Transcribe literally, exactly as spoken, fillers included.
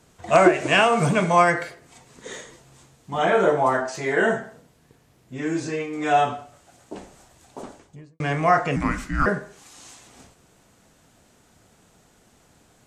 Alright, now I'm going to mark my other marks here using, uh, using my marking knife here.